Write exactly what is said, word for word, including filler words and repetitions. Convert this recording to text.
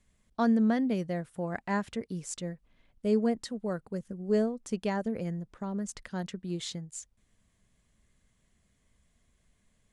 On the Monday, therefore, after Easter, they went to work with a will to gather in the promised contributions.